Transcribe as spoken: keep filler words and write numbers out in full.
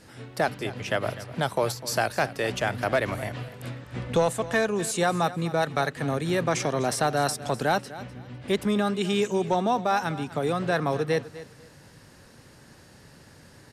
تقدیم می شود. نخست سرخط چند خبر مهم. توافق روسیه مبنی بر برکناری بشار الاسد از قدرت، اطمیناندهی اوباما به امریکایان در مورد